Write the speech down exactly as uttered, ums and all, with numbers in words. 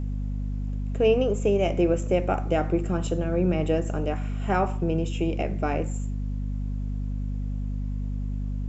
clinics said that they will step up their precautionary measures on their Health Ministry advice